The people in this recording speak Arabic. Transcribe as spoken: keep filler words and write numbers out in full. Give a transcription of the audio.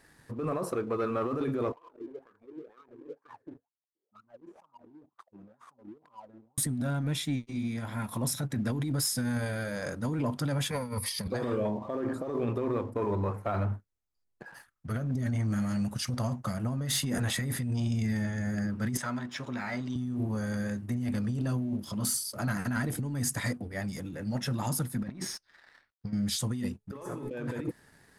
ربنا نصرك بدل ما بدل الجلطات. الموسم ده ماشي. خلاص خدت الدوري، بس آه، دوري الابطال يا باشا في الشباك. دوري خرج خرج من دوري الابطال والله فعلا. بجد يعني ما, ما ما كنتش متوقع اللي هو ماشي. انا شايف ان آه، باريس عملت شغل عالي والدنيا جميله وخلاص. انا انا عارف ان هم يستحقوا يعني ال- الماتش اللي حصل في باريس مش طبيعي. باريس عملت كل حاجه.